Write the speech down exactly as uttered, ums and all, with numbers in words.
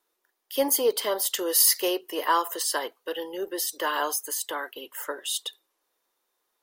Kinsey attempts to escape the Alpha Site, but Anubis dials the Stargate first.